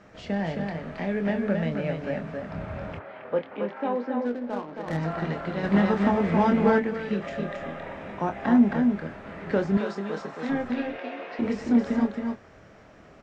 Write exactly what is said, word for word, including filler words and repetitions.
Child, I remember many of them. But with thousands of songs that I have collected, I have never found one word of hatred or anger, because music was a therapy. I think it's something, something